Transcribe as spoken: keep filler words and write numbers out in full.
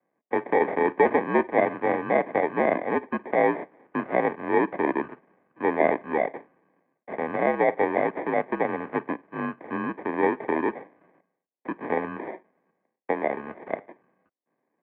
Okay, so it doesn't look like very much right now, and it's because we haven't rotated the light yet. So now I've got the light selected, I'm going to hit the E key to rotate it to change the lighting effect.